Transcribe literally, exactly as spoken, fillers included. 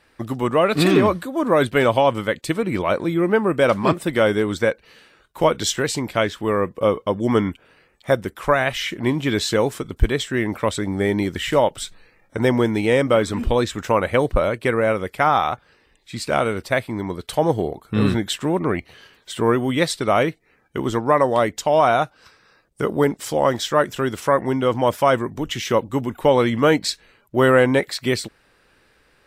Goodwood Road. I tell mm. you what, Goodwood Road's been a hive of activity lately. You remember about a month ago there was that quite distressing case where a, a, a woman had the crash and injured herself at the pedestrian crossing there near the shops, and then when the Ambos and police were trying to help her, get her out of the car, she started attacking them with a tomahawk. Mm. It was an extraordinary story. Well, yesterday it was a runaway tyre that went flying straight through the front window of my favourite butcher shop, Goodwood Quality Meats, where our next guest